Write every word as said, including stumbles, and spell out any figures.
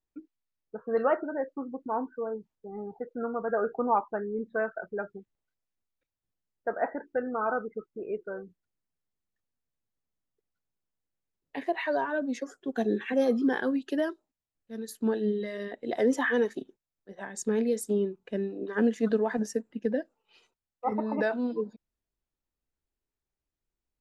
بس دلوقتي بدأت تظبط معاهم شوية، يعني باحس إن هُم بدأوا يكونوا عقلانيين شوية في أفلامهم. طب آخر فيلم عربي شُفتيه إيه طيب؟ اخر حاجه عربي شفته كان حاجه قديمه قوي كده. كان اسمه ال- الانسه حنفي، بتاع اسماعيل ياسين، كان عامل فيه دور واحده ست كده. آخر كان حاجة دمه